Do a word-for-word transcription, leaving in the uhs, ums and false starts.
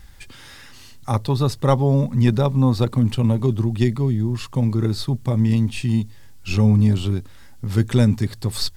A to za sprawą niedawno zakończonego drugiego już Kongresu Pamięci Żołnierzy Wyklętych. To